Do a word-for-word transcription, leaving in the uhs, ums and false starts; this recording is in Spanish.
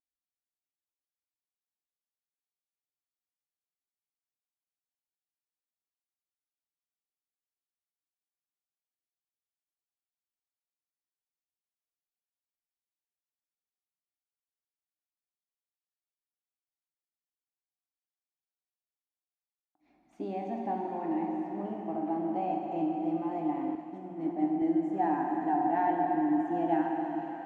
Sí, eso está muy bueno. Es muy importante el tema de la independencia laboral, financiera,